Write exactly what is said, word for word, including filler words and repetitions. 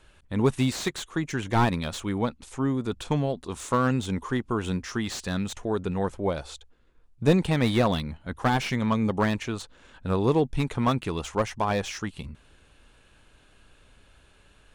And with these six creatures guiding us, we went through the tumult of ferns and creepers and tree stems toward the northwest. Then came a yelling, a crashing among the branches, and a little pink homunculus rushed by us shrieking.